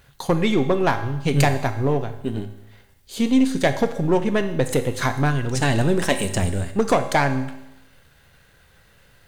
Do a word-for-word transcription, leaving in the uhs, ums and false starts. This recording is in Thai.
คนที่อยู่เบื้องหลังเหตุการณ์ต่างๆโลกอ่ะคิดนี่นี่คือการควบคุมโลกที่มันเบ็ดเสร็จเด็ดขาดมากเลยนะเว้ยใช่แล้วไม่มีใครเอะใจด้วยเมื่อก่อนการ